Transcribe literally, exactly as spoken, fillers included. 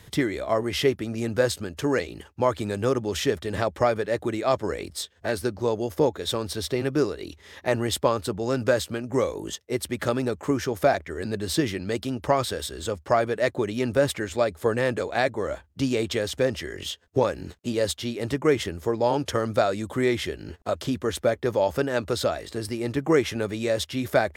Criteria are reshaping the investment terrain, marking a notable shift in how private equity operates. As the global focus on sustainability and responsible investment grows, it's becoming a crucial factor in the decision-making processes of private equity investors like Fernando Aguirre, D H S Ventures. one. E S G integration for long-term value creation. A key perspective often emphasized is the integration of E S G factors